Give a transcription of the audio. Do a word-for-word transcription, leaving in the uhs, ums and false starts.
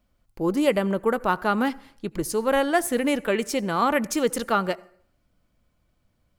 பொது இடம்னு கூட பாக்காம இப்படி சுவரெல்லாம் சிறுநீர் கழிச்சு நாரடிச்சு வச்சிருக்காங்க.